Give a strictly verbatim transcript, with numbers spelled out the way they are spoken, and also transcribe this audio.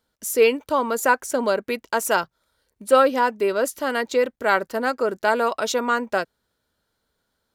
Saint थॉमसाक समर्पीत आसा, जो ह्या देवस्थानाचेर प्रार्थना करतालो अशें मानतात.